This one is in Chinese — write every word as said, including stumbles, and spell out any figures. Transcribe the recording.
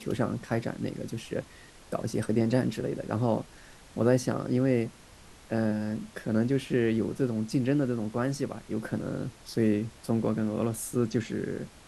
球上开展那个就是搞一些核电站之类的。然后我在想，因为嗯、呃，可能就是有这种竞争的这种关系吧，有可能，所以中国跟俄罗斯就是